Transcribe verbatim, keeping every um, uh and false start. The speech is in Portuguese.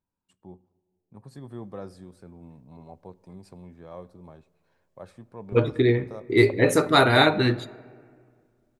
Tipo, não consigo ver o Brasil sendo um- uma potência mundial e tudo mais. Eu acho que o problema Pode mesmo vai crer. estar E essa mais no parada, de- desenvolvimento.